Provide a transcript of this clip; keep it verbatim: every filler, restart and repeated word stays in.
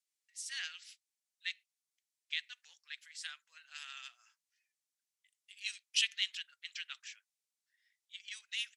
itself, like, get a book, like, for example, uh, you check the intro- introduction. You, you, they,